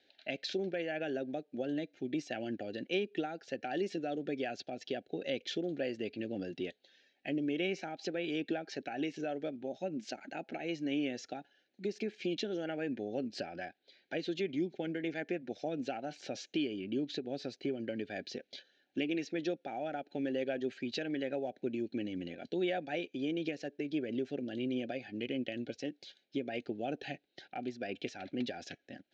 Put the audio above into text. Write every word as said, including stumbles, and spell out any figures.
Ex-showroom price आएगा लगभग one lakh forty seven thousand, एक लाख सैंतालीस हज़ार रुपये के आसपास की आपको एक्स-शोरूम प्राइस देखने को मिलती है। एंड मेरे हिसाब से भाई एक लाख सैंतालीस हज़ार रुपये बहुत ज़्यादा प्राइस नहीं है इसका, क्योंकि इसके फीचर्स जो है ना भाई बहुत ज़्यादा है। भाई सोचिए ड्यूक वन ट्वेंटी फाइव पे बहुत ज़्यादा सस्ती है, ये ड्यूक से बहुत सस्ती है वन ट्वेंटी फाइव से, लेकिन इसमें जो पावर आपको मिलेगा, जो फीचर मिलेगा वो आपको ड्यूक में नहीं मिलेगा। तो यार भाई ये नहीं कह सकते कि वैल्यू फॉर मनी नहीं है भाई, हंड्रेड एंड टेन परसेंट ये बाइक वर्थ है, आप इस बाइक के साथ में जा सकते हैं।